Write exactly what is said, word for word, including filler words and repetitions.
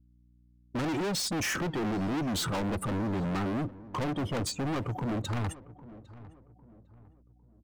Meine ersten Schritte in den Lebensraum der Familie Mann konnte ich als junger Dokumentar